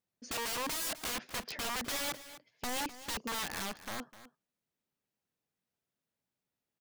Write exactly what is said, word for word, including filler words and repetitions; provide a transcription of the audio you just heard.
is a member of fraternity Phi Sigma Alpha.